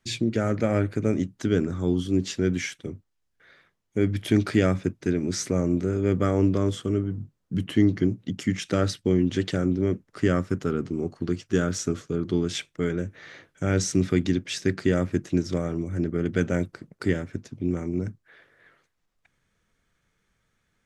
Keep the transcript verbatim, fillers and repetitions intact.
Şimdi geldi arkadan itti beni. Havuzun içine düştüm. Ve bütün kıyafetlerim ıslandı ve ben ondan sonra bir, bütün gün iki üç ders boyunca kendime kıyafet aradım. Okuldaki diğer sınıfları dolaşıp böyle her sınıfa girip işte kıyafetiniz var mı? Hani böyle beden kı- kıyafeti bilmem ne.